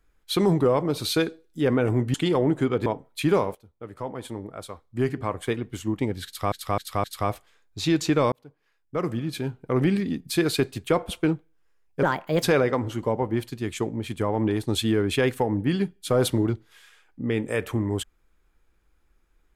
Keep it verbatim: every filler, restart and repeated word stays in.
så må hun gøre op med sig selv, jamen hun måske ovenikøbet af det om tit og ofte, når vi kommer i sådan nogle altså, virkelig paradoksale beslutninger, de skal træffe, træffe, træffe, træffe. Så siger jeg tit og ofte, hvad er du villig til? Er du villig til at sætte dit job på spil? Jeg, Nej, jeg... jeg taler ikke om, at hun skal gå op og vifte direktion med sit job om næsen og sige, at hvis jeg ikke får min vilje, så er jeg smuttet. Men at hun måske